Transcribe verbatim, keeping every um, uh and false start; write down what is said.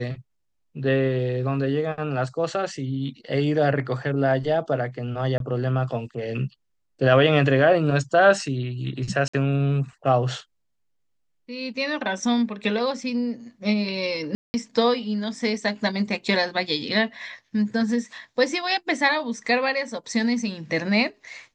de donde llegan las cosas y, e ir a recogerla allá para que no haya problema con que te la vayan a entregar y no estás y, y se hace un caos. Sí, tienes razón, porque luego sí eh, no estoy y no sé exactamente a qué horas vaya a llegar. Entonces, pues sí voy a empezar a buscar varias opciones en internet